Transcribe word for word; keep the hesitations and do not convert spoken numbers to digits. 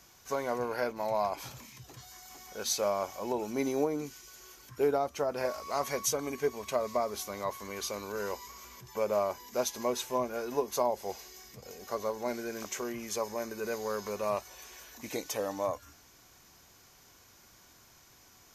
thing I've ever had in my life. It's uh, a little mini wing. Dude, I've tried to have, I've had so many people try to buy this thing off of me, it's unreal. But uh, that's the most fun. It looks awful because I've landed it in trees, I've landed it everywhere, but uh, you can't tear them up.